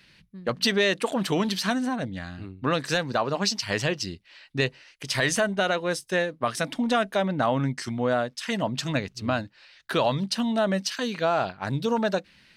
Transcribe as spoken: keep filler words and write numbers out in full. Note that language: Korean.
음. 옆집에 조금 좋은 집 사는 사람이야. 음. 물론 그 사람이 나보다 훨씬 잘 살지. 근데 잘 산다라고 했을 때 막상 통장을 까면 나오는 규모야 차이는 엄청나겠지만 음. 그 엄청남의 차이가 안드로메다